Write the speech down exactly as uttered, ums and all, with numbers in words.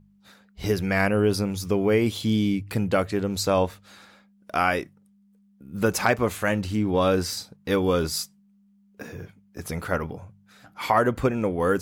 his mannerisms, the way he conducted himself, I, the type of friend he was, it was, it's incredible. Hard to put into words.